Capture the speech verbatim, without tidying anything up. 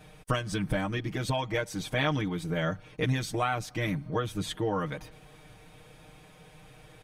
friends and family, because all Getz' family was there in his last game. Where's the score of it?